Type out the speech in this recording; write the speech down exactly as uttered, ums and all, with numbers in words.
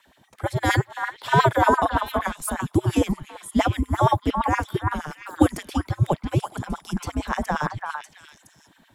เพราะฉะนั้นถ้าเราเอามันฝรั่งใส่ตู้เย็นแล้วมันงอกเป็นรากขึ้นมาควรจะทิ้งทั้งหมดไม่ควรเอามากินใช่ไหมคะอาจารย์